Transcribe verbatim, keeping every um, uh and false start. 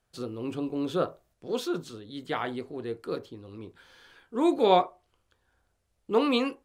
指农村公社，不是指一家一户的个体农民。如果农民